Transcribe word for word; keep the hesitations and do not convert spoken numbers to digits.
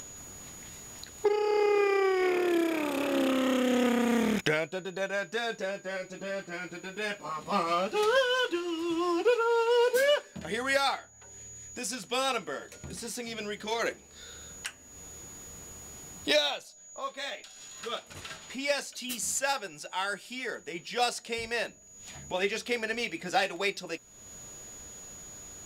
Here we are. This is Bonenberg. Is this thing even recording? Yes. Okay. Good. P S T sevens are here. They just came in. Well, they just came in to me because I had to wait till they...